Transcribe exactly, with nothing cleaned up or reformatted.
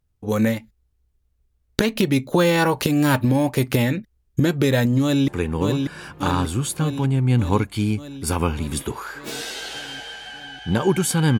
bone. Peki bi kwero ki ng'at mo keken, me bera nyuel plynul a zůstal po něm jen horký, zavlhlý vzduch. Na udusaném